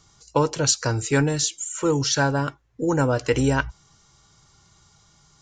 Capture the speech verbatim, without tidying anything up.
Otras canciones fue usada una batería